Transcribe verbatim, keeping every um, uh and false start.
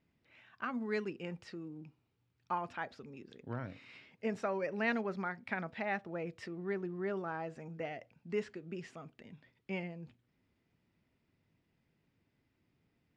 I'm really into all types of music. Right. And so Atlanta was my kind of pathway to really realizing that this could be something. And